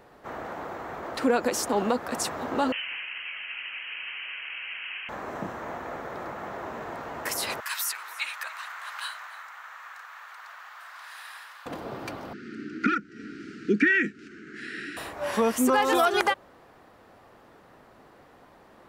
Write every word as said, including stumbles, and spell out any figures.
돌아가신 엄마까지 원망. 그 죄값을 우리가 받나 봐. 오케이. 수고하셨습니다.